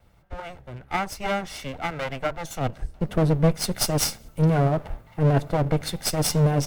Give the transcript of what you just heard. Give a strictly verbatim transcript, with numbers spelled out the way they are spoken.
in Asia și America de Sud. It was a big success in Europe, and after a big success in